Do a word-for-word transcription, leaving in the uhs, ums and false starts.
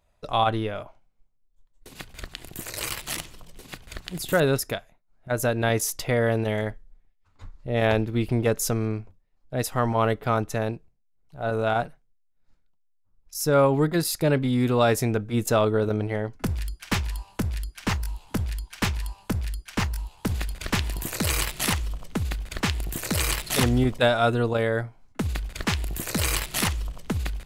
audio. Let's try this guy. Has that nice tear in there, and we can get some nice harmonic content out of that. So we're just going to be utilizing the Beats algorithm in here. Gonna mute that other layer.